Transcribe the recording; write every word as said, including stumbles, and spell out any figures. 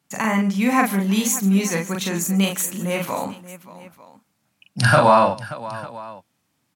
and you have released music which is next level. Oh wow. Oh wow.